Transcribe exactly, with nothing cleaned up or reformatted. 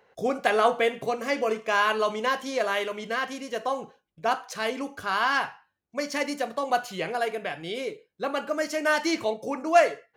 คุณแต่เราเป็นคนให้บริการเรามีหน้าที่อะไรเรามีหน้าที่ที่จะต้องรับใช้ลูกค้าไม่ใช่ที่จะต้องมาเถียงอะไรกันแบบนี้แล้วมันก็ไม่ใช่หน้าที่ของคุณด้วย